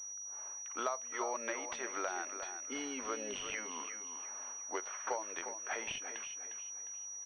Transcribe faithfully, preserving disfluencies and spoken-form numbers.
Love your native land, even you, with fond impatience.